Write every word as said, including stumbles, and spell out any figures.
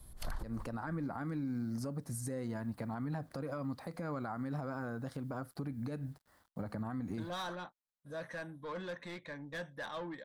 كان كان عامل عامل ظابط ازاي يعني؟ كان عاملها بطريقة مضحكة ولا عاملها بقى داخل بقى في طور الجد، ولا كان عامل ايه؟ لا لا، ده كان بقول لك ايه، كان جد قوي